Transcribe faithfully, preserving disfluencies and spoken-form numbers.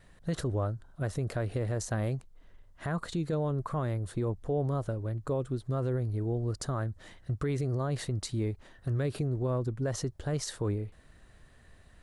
"Little one," I think I hear her saying, "how could you go on crying for your poor mother when God was mothering you all the time and breathing life into you and making the world a blessed place for you?"